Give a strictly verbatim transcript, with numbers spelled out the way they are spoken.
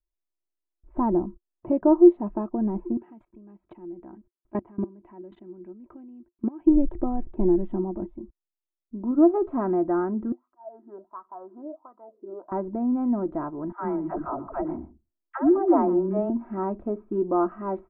سلام، پگاه و شفق و نسیم هستیم از چمدان و تمام تلاشمون رو میکنیم ماهی یک بار کنار شما باشیم. گروه چمدان دوست داره همسفرهای خودش رو از بین نوجوان‌ها انتخاب کنه. اما در این بین هر کسی با هر